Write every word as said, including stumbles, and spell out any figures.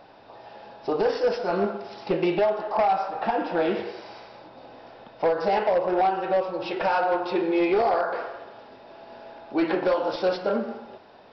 So this system can be built across the country. For example, if we wanted to go from Chicago to New York, we could build a system